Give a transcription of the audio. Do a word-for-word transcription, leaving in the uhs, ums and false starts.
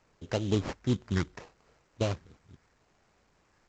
как бы спутник, да.